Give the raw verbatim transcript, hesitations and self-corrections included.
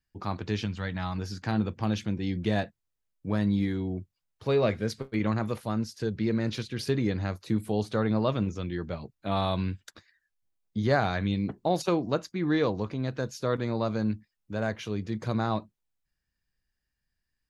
competitions right now. And this is kind of the punishment that you get when you play like this, but you don't have the funds to be a Manchester City and have two full starting elevens under your belt. Um, yeah, I mean, also, let's be real. Looking at that starting eleven that actually did come out,